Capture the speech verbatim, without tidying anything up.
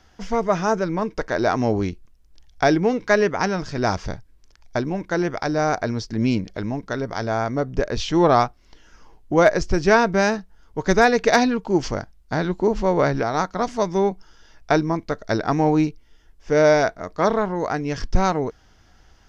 رفض هذا المنطق الأموي المنقلب على الخلافة، المنقلب على المسلمين، المنقلب على مبدأ الشورى، واستجاب. وكذلك أهل الكوفة، أهل الكوفة وأهل العراق رفضوا المنطق الأموي، فقرروا أن يختاروا